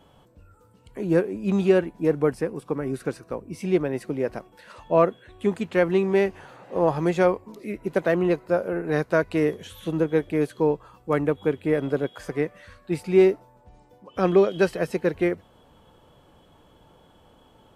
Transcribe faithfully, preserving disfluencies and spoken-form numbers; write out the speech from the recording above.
इन ear earbuds है उसको मैं यूज़ कर सकता हूँ, इसीलिए मैंने इसको लिया था। और क्योंकि ट्रैवलिंग में हमेशा इतना टाइम नहीं लगता रहता कि सुंदर करके इसको वाइंड अप करके अंदर रख सके, तो इसलिए हम लोग जस्ट ऐसे करके